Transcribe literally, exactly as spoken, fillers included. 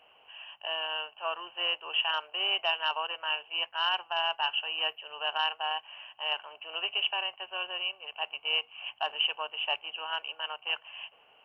تا روز دوشنبه در نوار مرزی غرب و بخشایی از جنوب غرب و جنوب کشور انتظار داریم. یعنی پدیده وزش باد شدید رو هم این مناطق